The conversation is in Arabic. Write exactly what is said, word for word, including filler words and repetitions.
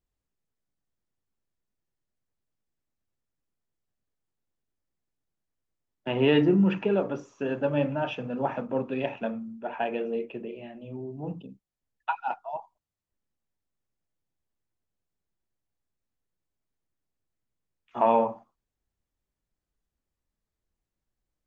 هي دي المشكلة، بس ده ما يمنعش إن الواحد برضه يحلم بحاجة زي كده يعني، وممكن يحقق. اه. اه.